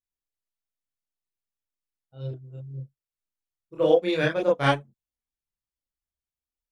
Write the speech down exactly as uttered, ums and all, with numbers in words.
เออคุณโอ๊คมีไหมประสบการณ์